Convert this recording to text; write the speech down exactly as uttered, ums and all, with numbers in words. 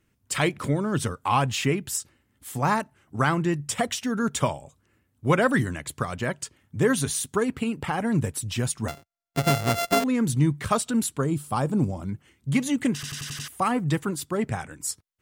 Tight corners or odd shapes? Flat, rounded, textured, or tall? Whatever your next project, there's a spray paint pattern that's just right. Petroleum's new Custom Spray five in one gives you control five different spray patterns.